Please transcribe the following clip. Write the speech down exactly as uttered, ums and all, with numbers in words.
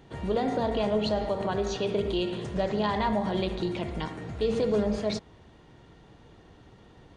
बुलंदशहर के अनूपशहर कोतवाली क्षेत्र के गदियाना मोहल्ले की घटना। ऐसे बुलंदशहर